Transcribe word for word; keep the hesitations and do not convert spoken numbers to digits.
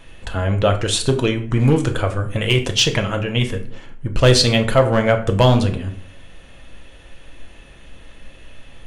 Time, Doctor Stukely removed the cover and ate the chicken underneath it, replacing and covering up the bones again.